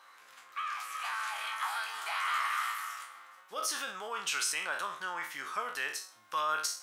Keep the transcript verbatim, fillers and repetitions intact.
What's even more interesting, I don't know if you heard it, but